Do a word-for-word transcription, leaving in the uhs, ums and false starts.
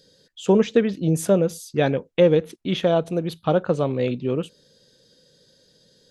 Sonuçta biz insanız. Yani evet, iş hayatında biz para kazanmaya gidiyoruz.